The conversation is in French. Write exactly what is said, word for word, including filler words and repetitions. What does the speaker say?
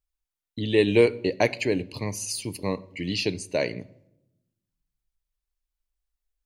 Il est le et actuel prince souverain du Liechtenstein.